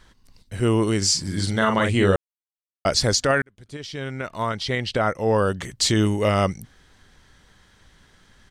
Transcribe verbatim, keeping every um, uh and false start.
who is, is now my hero, uh, has started a petition on change dot org to um,